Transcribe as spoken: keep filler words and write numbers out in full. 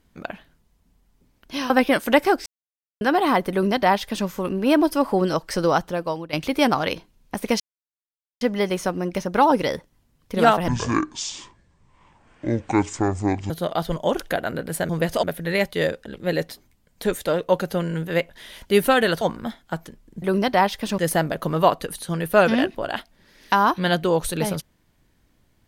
Ja, verkligen. För det kan också med det här lite lugna där, så kanske hon får mer motivation också då att dra igång ordentligt i januari. Alltså det kanske blir liksom en ganska bra grej till och med för henne. Precis. Och att framförallt alltså, att hon orkar den december. Hon vet om det, för det är ju väldigt tufft, och att hon det är ju fördelat om att lugna där så kanske hon... december kommer vara tufft, så hon är förberedd mm. på det. Ja. Men att då också liksom